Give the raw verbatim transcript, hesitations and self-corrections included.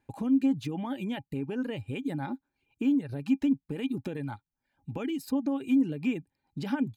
ᱡᱚᱠᱷᱚᱱ ᱜᱮ ᱡᱚᱢᱟᱜ ᱤᱧᱟᱹᱜ ᱴᱮᱵᱤᱞ ᱨᱮ ᱦᱮᱡ ᱮᱱᱟ, ᱤᱧ ᱨᱟᱹᱜᱤᱛᱮᱧ ᱯᱮᱨᱮᱡ ᱩᱛᱟᱹᱨᱮᱱᱟ ᱾ ᱵᱟᱹᱲᱤᱡ ᱥᱚ ᱫᱚ ᱤᱧ ᱞᱟᱹᱜᱤᱫ ᱡᱟᱦᱟᱱ